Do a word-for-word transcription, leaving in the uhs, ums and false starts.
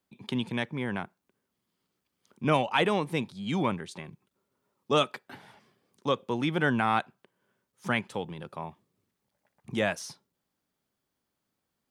Can you connect me or not? No, I don't think you understand. Look, look, believe it or not, Frank told me to call. Yes.